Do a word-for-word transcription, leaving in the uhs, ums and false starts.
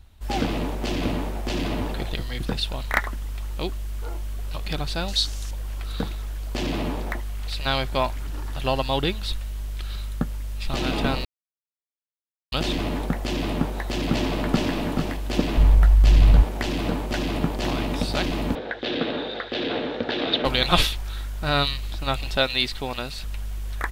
Quickly remove this one. Oh, not kill ourselves. So now we've got a lot of mouldings. So I'm going to turn this. Like so. That's probably enough. Um, so now I can turn these corners.